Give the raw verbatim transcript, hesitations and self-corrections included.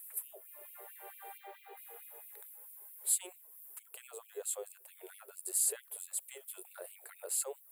Sim, porque nas obrigações determinadas de certos espíritos na reencarnação